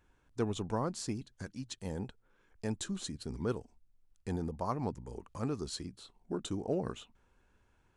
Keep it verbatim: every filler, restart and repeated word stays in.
There was a broad seat at each end and two seats in the middle, and in the bottom of the boat, under the seats, were two oars.